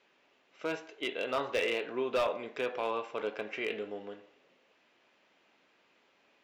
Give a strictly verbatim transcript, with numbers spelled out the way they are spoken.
First, it announced that it had ruled out nuclear power for the country at the moment.